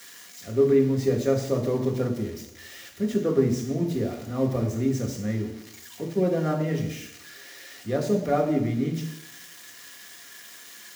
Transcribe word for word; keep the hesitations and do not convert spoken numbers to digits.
A dobrí musia často a toľko trpieť. Prečo dobrí smútia, naopak zlí sa smejú? Odpoveda nám Ježiš. Ja som pravdivý nič,